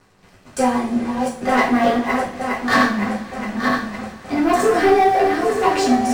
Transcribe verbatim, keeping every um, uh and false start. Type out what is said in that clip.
done that night at that night. And I'm also kind of